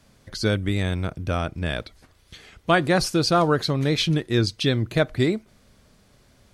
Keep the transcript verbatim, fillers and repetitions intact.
x z b n dot net. My guest this hour, X Zone Nation, is Jim Kepke.